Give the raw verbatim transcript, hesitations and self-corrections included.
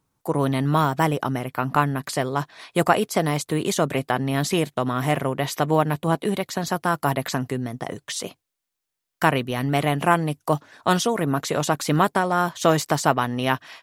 pikkuruinen maa Väli-Amerikan kannaksella, joka itsenäistyi Iso-Britannian siirtomaaherruudesta vuonna tuhatyhdeksänsataakahdeksankymmentäyksi. Karibian meren rannikko on suurimmaksi osaksi matalaa, soista savannia